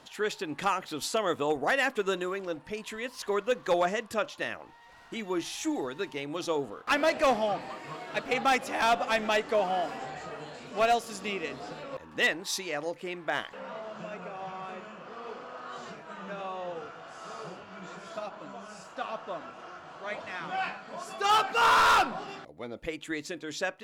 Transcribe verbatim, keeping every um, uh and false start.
Tristan Cox of Somerville, right after the New England Patriots scored the go-ahead touchdown. He was sure the game was over. I might go home. I paid my tab. I might go home. What else is needed? And then Seattle came back. Oh, my God. No. Stop them. Stop them. Right now. Stop them! When the Patriots intercepted,